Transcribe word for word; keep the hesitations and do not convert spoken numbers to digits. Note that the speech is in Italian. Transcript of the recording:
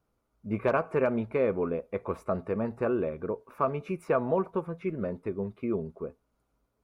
Di carattere amichevole e costantemente allegro, fa amicizia molto facilmente con chiunque.